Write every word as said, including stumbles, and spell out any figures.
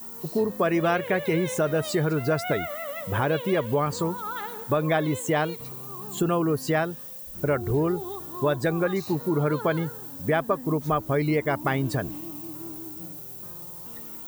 कुकुर परिवारका केही सदस्यहरू जस्तै भारतीय ब्वाँसो, बङ्गाली स्याल, सुनौलो स्याल र ढोल वा जङ्गली कुकुरहरू पनि व्यापक रूपमा फैलिएका पाइन्छन्।